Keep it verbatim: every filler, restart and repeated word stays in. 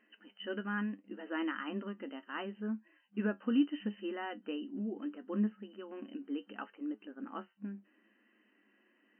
spricht Schirdewan über seine Eindrücke der Reise, über politische Fehler der E U und der Bundesregierung im Blick auf den Mittleren Osten,